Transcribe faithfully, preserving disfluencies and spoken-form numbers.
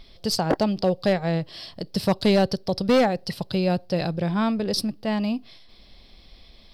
تسعة تم توقيع اتفاقيات التطبيع، اتفاقيات أبراهام بالاسم الثاني.